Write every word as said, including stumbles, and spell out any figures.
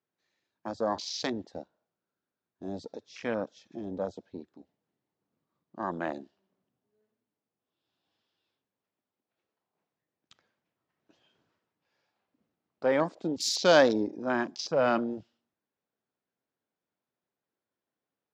as our centre, as a church and as a people. Amen. They often say that um,